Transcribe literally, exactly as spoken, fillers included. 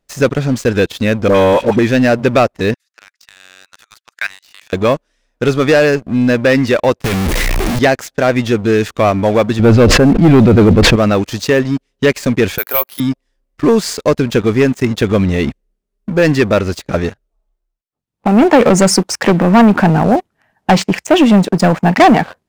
Zapraszam serdecznie do obejrzenia debaty w trakcie naszego spotkania dzisiejszego. Rozmawiane będzie o tym, jak sprawić, żeby szkoła mogła być bez ocen, ilu do tego potrzeba nauczycieli, jakie są pierwsze kroki, plus o tym, czego więcej i czego mniej. Będzie bardzo ciekawie. Pamiętaj o zasubskrybowaniu kanału, a jeśli chcesz wziąć udział w nagraniach,